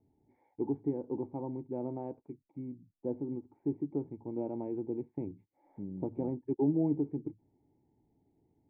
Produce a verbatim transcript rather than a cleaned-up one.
Eu gostei, eu gostava muito dela na época que, dessas músicas que você citou, assim, quando eu era mais adolescente. Sim, Só que ela sim. entregou muito, assim, porque